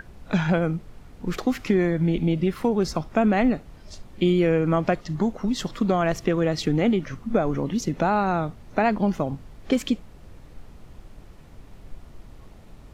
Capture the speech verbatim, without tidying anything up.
euh, où je trouve que mes, mes défauts ressortent pas mal et euh, m'impactent beaucoup, surtout dans l'aspect relationnel. Et du coup, bah aujourd'hui, c'est pas pas la grande forme. Qu'est-ce qui